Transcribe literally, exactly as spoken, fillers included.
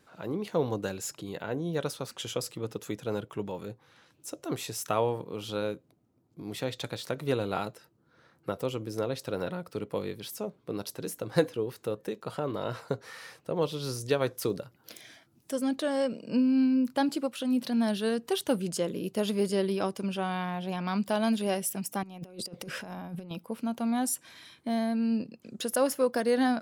Ani Michał Modelski, ani Jarosław Skrzyszowski, bo to twój trener klubowy. Co tam się stało, że musiałeś czekać tak wiele lat na to, żeby znaleźć trenera, który powie, wiesz co, bo na czterysta metrów to ty, kochana, to możesz zdziałać cuda. To znaczy, tamci poprzedni trenerzy też to widzieli i też wiedzieli o tym, że, że ja mam talent, że ja jestem w stanie dojść do tych wyników. Natomiast um, przez całą swoją karierę